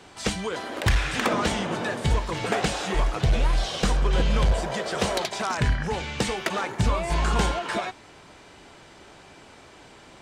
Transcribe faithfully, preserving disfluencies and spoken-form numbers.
Swift, D R E with that fuck a bitch shit. Couple of notes to get your hog tied and rope. Dope like tons of coke. Cut